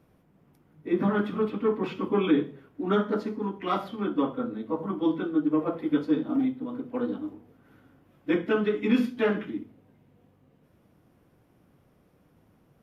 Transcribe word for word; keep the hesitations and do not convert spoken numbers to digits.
এই ধরনের ছোট ছোট প্রশ্ন করলে উনার কাছে কোনো ক্লাসরুমের দরকার নেই, কখনো বলতেন না যে বাবা ঠিক আছে আমি তোমাকে পরে জানাবো। দেখতাম যে ইনস্ট্যান্টলি